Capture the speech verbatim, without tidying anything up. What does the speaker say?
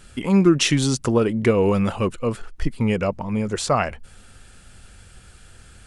The angler chooses to let it go in the hope of picking it up on the other side.